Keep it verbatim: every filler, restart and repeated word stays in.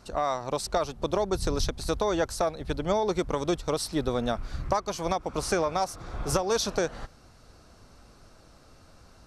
А розкажуть подробиці лише після того, як санепідеміологи проведуть розслідування. Також вона попросила нас залишити